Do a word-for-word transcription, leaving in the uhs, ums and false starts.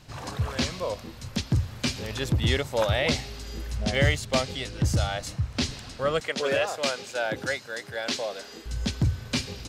Rainbow. They're just beautiful, eh? Nice. Very spunky at this size. We're looking for oh, yeah. this one's uh, great great grandfather.